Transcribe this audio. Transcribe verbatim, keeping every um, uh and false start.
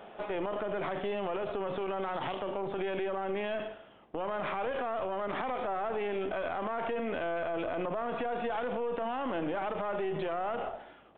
في مرقد الحكيم ولست مسؤولا عن حرق القنصلية الإيرانية، ومن حرق ومن حرق هذه الأماكن النظام السياسي يعرفه تماما، يعرف هذه الجهات